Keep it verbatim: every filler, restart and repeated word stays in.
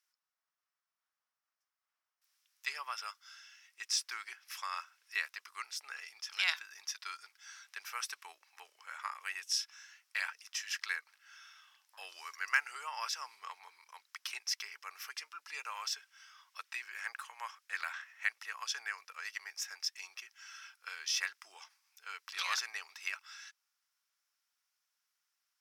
Det her var så et stykke fra, ja, det begyndelsen af Intervalltid ja. indtil døden. Den første bog, hvor uh, Harriet er i Tyskland. Og, uh, men man hører også om, om, om, om bekendtskaberne. For eksempel bliver der også, og det han kommer, eller han bliver også nævnt, og ikke mindst hans enke, uh, Schalburg, uh, bliver ja. også nævnt her.